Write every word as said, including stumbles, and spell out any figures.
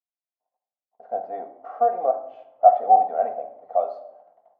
It's going to do pretty much, actually it won't be doing anything because